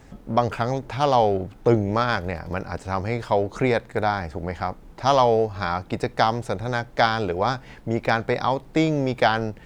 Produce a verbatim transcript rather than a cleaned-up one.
บางครั้งถ้าเราตึงมากเนี่ยมันอาจจะทำให้เขาเครียดก็ได้ถูกไหมครับถ้าเราหากิจกรรมสันทนาการหรือว่ามีการไปเอาท์ติ้งมีการ